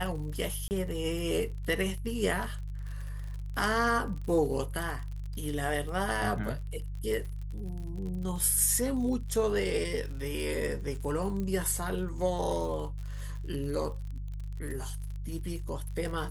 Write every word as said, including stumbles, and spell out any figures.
un viaje de tres días a Bogotá. Y la verdad uh-huh. es que no sé mucho de, de, de Colombia, salvo lo, los típicos temas